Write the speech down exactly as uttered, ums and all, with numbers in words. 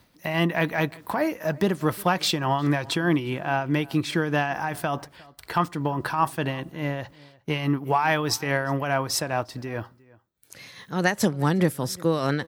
and a, a, quite a bit of reflection along that journey, uh, making sure that I felt comfortable and confident in, in why I was there and what I was set out to do. Oh, that's a wonderful school. And